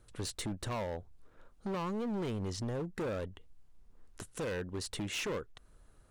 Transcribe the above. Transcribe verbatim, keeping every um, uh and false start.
It was too tall. Long and lean is no good. The third was too short.